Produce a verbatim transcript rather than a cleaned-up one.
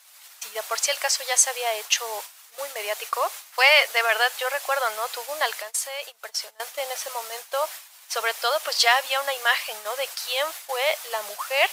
si de por sí el caso ya se había hecho muy mediático, fue de verdad, yo recuerdo, ¿no? Tuvo un alcance impresionante en ese momento. Sobre todo, pues ya había una imagen, ¿no? De quién fue la mujer